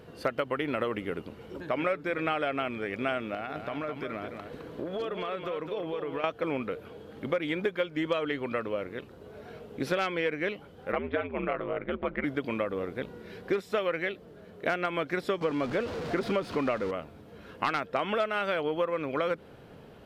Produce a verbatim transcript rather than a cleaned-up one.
சட்டப்படி நடவடிக்கை எடுக்கும். தமிழர் திருநாள் என்னன்னா, தமிழர் திருநாள் ஒவ்வொரு மதத்தவருக்கும் ஒவ்வொரு விழாக்கள் உண்டு. இப்போ இந்துக்கள் தீபாவளி கொண்டாடுவார்கள், இஸ்லாமியர்கள் ரம்ஜான் கொண்டாடுவார்கள், பக்ரீத் கொண்டாடுவார்கள், கிறிஸ்தவர்கள் நம்ம கிறிஸ்தவ பெருமக்கள் கிறிஸ்மஸ் கொண்டாடுவாங்க. ஆனால் தமிழனாக ஒவ்வொருவன் உலக